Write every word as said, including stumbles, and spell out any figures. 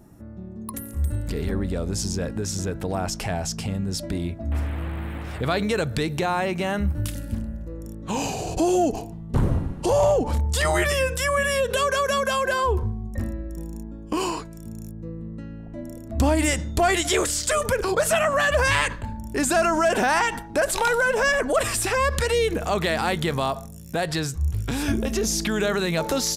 Okay, here we go. This is it. This is it. The last cast. Can this be? If I can get a big guy again. Oh! Oh! You idiot! You idiot! No! No! No! No! No! Bite it! Bite it! You stupid! Is that a red hat? Is that a red hat? That's my red hat! What is happening? Okay, I give up. That just... That just screwed everything up. Those